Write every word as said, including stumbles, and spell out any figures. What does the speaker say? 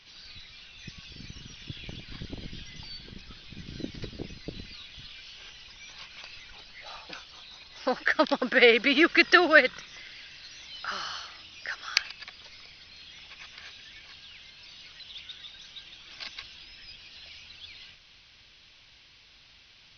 Oh, come on, baby. You could do it. Oh, come on.